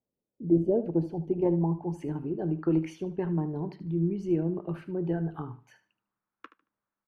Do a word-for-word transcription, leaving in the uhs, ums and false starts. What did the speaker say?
Des œuvres sont également conservées dans les collections permanentes du Museum of Modern Art.